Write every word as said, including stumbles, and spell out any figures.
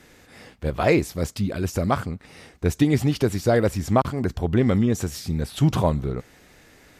Wer weiß, was die alles da machen. Das Ding ist nicht, dass ich sage, dass sie es machen. Das Problem bei mir ist, dass ich ihnen das zutrauen würde.